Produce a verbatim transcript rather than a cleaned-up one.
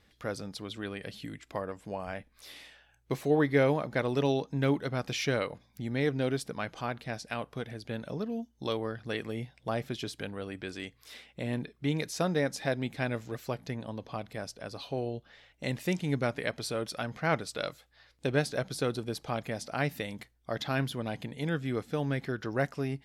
presence was really a huge part of why. Before we go, I've got a little note about the show. You may have noticed that my podcast output has been a little lower lately. Life has just been really busy. And being at Sundance had me kind of reflecting on the podcast as a whole and thinking about the episodes I'm proudest of. The best episodes of this podcast, I think, are times when I can interview a filmmaker directly